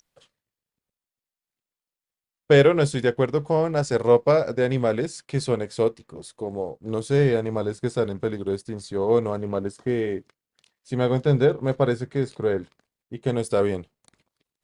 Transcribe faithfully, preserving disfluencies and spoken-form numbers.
Pero no estoy de acuerdo con hacer ropa de animales que son exóticos, como, no sé, animales que están en peligro de extinción o animales que, si me hago entender, me parece que es cruel y que no está bien.